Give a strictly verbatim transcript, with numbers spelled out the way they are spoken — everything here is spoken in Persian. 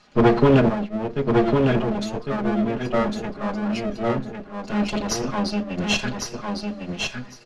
و به کل مجموعه و به کل جلسات عمومی رادیو استقلال در جلسه حاضر نمی‌شود.